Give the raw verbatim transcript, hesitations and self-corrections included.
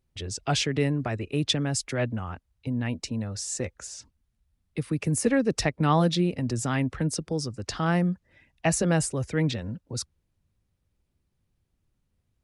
ushered in by the H M S Dreadnought in nineteen oh six. If we consider the technology and design principles of the time, S M S Lothringen was